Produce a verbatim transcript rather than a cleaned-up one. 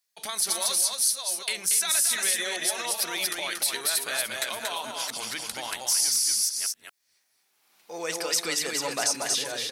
Answer was Insanity Radio one oh three point two F M. Come on, one hundred points. Always got to squeeze it with one bass in the show.